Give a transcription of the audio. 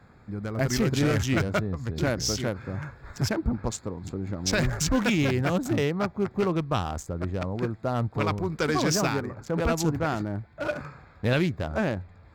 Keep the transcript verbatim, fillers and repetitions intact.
della eh trilogia, sì, trilogia sì, sì, certo, certo. Sei sempre un po' stronzo, diciamo. Cioè, un pochino, sì, ma que- quello che basta, diciamo, quel tanto. Quella punta necessaria. No, sei un pezzo di pane. Nella vita? Eh.